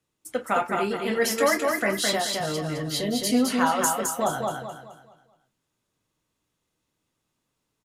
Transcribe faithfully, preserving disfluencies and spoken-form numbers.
the property and restored the French Chateau mansion to house the club.